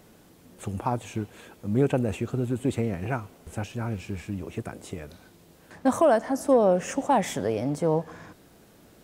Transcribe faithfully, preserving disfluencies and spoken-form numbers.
恐怕就是没有站在学科的最最前沿上，他实际上是是有些胆怯的。那后来他做书画史的研究，